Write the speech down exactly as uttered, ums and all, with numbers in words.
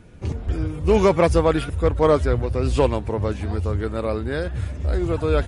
Długo pracowaliśmy w korporacjach, bo to z żoną prowadzimy to generalnie, także to jak